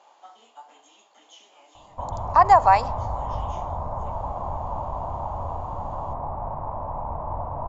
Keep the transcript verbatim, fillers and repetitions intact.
А давай.